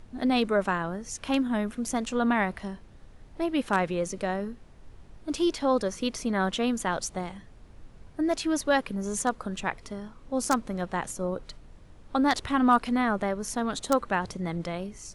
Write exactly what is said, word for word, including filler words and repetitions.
a neighbour of ours, came home from Central America, maybe five years ago, and he told us he'd seen our James out there, and that he was working as a subcontractor, or something of that sort, on that Panama Canal there was so much talk about in them days.